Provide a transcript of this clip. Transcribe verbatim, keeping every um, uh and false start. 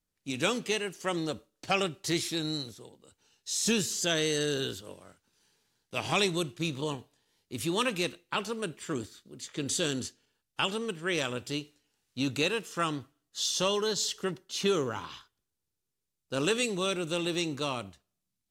You don't get it from the politicians or the soothsayers or the Hollywood people. If you want to get ultimate truth, which concerns ultimate reality, you get it from sola scriptura, the living word of the living God.